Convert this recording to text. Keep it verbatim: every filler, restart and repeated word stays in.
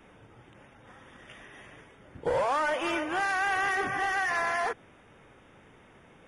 وإذا